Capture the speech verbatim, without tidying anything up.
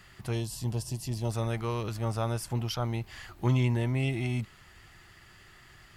To jest z inwestycji związanego, związane z funduszami unijnymi i